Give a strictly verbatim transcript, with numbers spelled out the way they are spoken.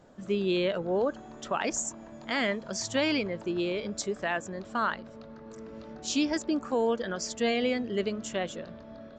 of the Year award twice and Australian of the Year in two thousand five. She has been called an Australian living treasure.